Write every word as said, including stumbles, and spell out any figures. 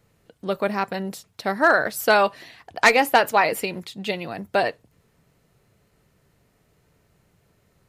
look what happened to her. So I guess that's why it seemed genuine. But